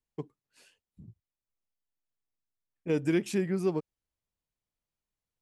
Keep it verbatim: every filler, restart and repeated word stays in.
Çok. Ya direkt şey göze bak.